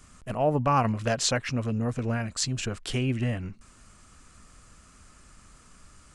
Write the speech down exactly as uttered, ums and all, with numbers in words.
and all the bottom of that section of the North Atlantic seems to have caved in.